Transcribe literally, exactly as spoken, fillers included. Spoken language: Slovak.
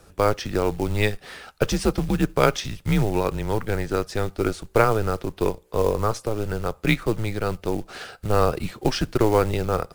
páčiť alebo nie. A či sa to bude páčiť mimovládnym organizáciám, ktoré sú práve na toto nastavené, na príchod migrantov, na ich ošetrovanie, na